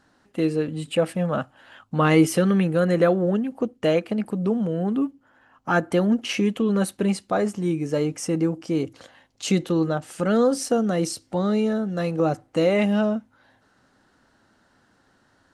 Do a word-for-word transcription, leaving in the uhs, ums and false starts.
certeza de te afirmar. Mas, se eu não me engano, ele é o único técnico do mundo a ter um título nas principais ligas. Aí que seria o quê? Título na França, na Espanha, na Inglaterra.